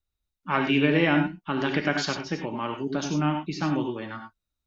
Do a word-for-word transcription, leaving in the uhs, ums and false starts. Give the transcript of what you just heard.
Aldi berean, aldaketak sartzeko malgutasuna izango duena.